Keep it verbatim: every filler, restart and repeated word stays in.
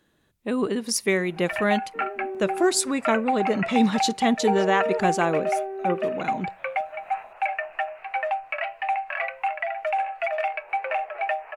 It, it was very different. The first week I really didn't pay much attention to that because I was overwhelmed.